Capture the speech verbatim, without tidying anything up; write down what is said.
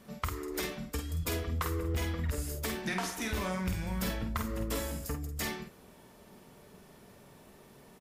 Them still want more.